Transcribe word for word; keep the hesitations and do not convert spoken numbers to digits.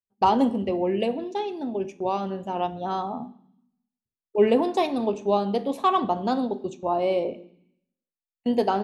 나는 근데 원래 혼자 있는 걸 좋아하는 사람이야. 원래 혼자 있는 걸 좋아하는데 또 사람 만나는 것도 좋아해. 근데 나는